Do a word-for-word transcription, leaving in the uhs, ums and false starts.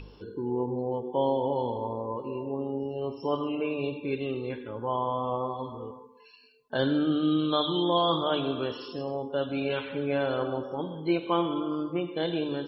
وهو قائم يصلي في المحراب أن الله يبشرك بيحيى مصدقا بكلمة